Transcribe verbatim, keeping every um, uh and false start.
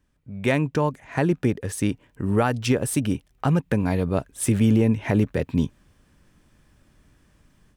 Gangtok helipad ꯑꯁꯤ ꯔꯥꯖ꯭ꯌ ꯑꯁꯤꯒꯤ ꯑꯃꯠꯇ ꯉꯥꯏꯔꯕ ꯁꯤꯚꯤꯂꯤꯌꯟ ꯍꯦꯂꯤꯄꯦꯗꯅꯤ꯫